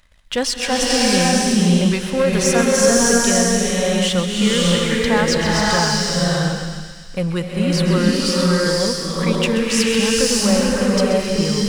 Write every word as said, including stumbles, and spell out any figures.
Just trust in me, and before the sun sets again, you shall hear that your task is done. And with these words, the little creature scampered away into the field.